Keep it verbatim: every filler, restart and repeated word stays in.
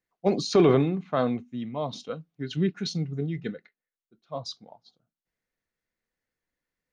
Once Sullivan found the Master, he was rechristened with a new gimmick, the Taskmaster.